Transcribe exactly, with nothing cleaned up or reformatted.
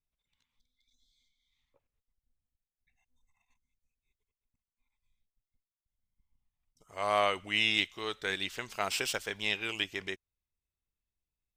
Ah oui, écoute, euh, les films français, ça fait bien rire les Québécois.